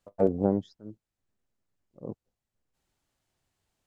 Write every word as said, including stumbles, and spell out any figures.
izlemiştim.